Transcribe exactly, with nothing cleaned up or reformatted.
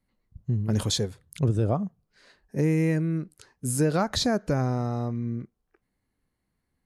אני חושב. אבל זה רע? זה רק שאתה...